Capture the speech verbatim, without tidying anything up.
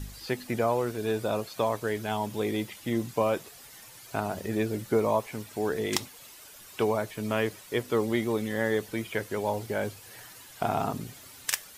sixty dollars. It is out of stock right now on Blade H Q, but uh, it is a good option for a dual action knife. If they're legal in your area, please check your laws, guys. Um,